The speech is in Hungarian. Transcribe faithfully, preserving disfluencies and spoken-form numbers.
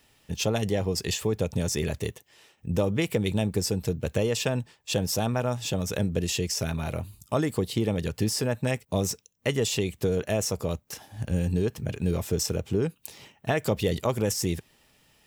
családjához és folytatni az életét. De a béke még nem köszöntött be teljesen, sem számára, sem az emberiség számára. Alig, hogy híre megy a tűzszünetnek, az egyességtől elszakadt nőt, mert nő a főszereplő, elkapja egy agresszív